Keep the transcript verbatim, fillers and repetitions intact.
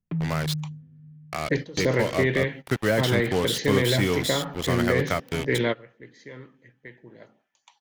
Esto se refiere a la dispersión elástica en vez de la reflexión especular.